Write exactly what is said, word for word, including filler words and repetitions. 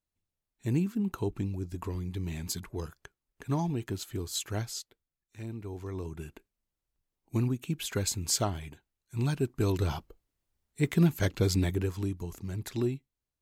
And even coping with the growing demands at work can all make us feel stressed and overloaded. When we keep stress inside and let it build up, it can affect us negatively both mentally